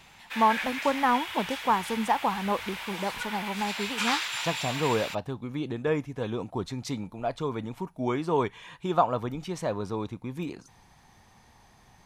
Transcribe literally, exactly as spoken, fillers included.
Món bánh cuốn nóng, một thức quà dân dã của Hà Nội để khởi động cho ngày hôm nay quý vị nhé. Chắc chắn rồi ạ. Và thưa quý vị, đến đây thì thời lượng của chương trình cũng đã trôi về những phút cuối rồi. Hy vọng là với những chia sẻ vừa rồi thì quý vị